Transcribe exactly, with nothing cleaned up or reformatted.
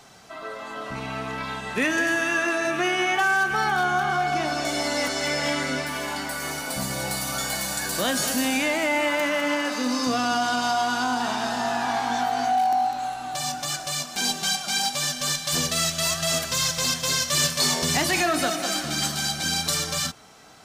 दिल मेरा मांगे बस ये दुआ, ऐसे करो सब।